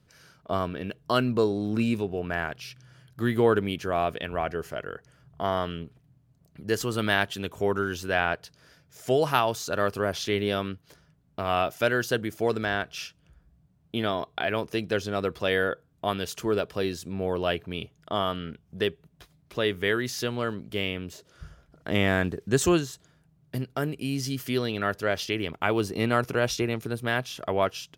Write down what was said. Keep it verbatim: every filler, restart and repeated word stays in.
Um, an unbelievable match. Grigor Dimitrov and Roger Federer. Um, this was a match in the quarters that full house at Arthur Ashe Stadium. Uh, Federer said before the match, you know, I don't think there's another player on this tour that plays more like me. Um, they play very similar games, and this was an uneasy feeling in Arthur Ashe Stadium. I was in Arthur Ashe Stadium for this match. I watched